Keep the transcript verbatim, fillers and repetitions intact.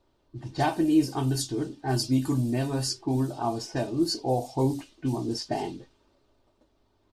The Japanese understood, as we could never school ourselves or hope to understand.